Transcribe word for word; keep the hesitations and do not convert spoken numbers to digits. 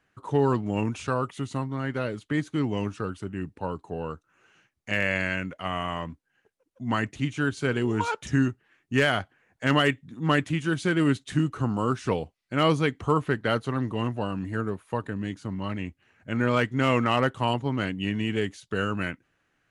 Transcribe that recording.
parkour loan sharks or something like that. It's basically loan sharks that do parkour. And um, my teacher said it was what? too, yeah. And my, my teacher said it was too commercial. And I was like, perfect. That's what I'm going for. I'm here to fucking make some money. And they're like, no, not a compliment. You need to experiment.